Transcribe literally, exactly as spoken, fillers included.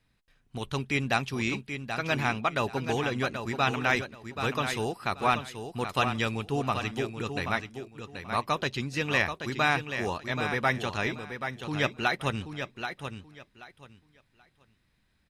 Một thông tin đáng chú ý, các ngân hàng bắt đầu công bố lợi nhuận quý ba năm nay với con số khả quan, một phần nhờ nguồn thu bằng dịch vụ được đẩy mạnh. Báo cáo tài chính riêng lẻ quý ba của em bê Bank cho thấy thu nhập lãi thuần